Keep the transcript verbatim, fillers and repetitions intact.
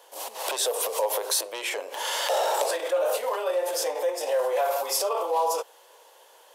piece of, of exhibition. So you've done a few really interesting things in here. We have we still have the walls of